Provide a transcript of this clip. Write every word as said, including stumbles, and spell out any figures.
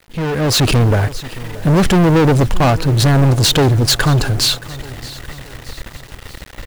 Here Elsie came back, and lifting the lid of the pot, examined the state of its contents.